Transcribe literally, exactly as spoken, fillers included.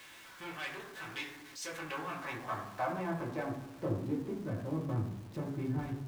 Vùng Hoài Đức khẳng định sẽ phấn đấu hoàn thành khoảng tám mươi hai phần trăm tổng diện tích giải phóng mặt bằng trong quý hai